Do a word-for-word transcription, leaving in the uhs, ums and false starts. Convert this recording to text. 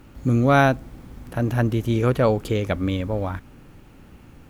มึงว่าทันทันทีทีเขาจะโอเคกับเมย์ป่าววะ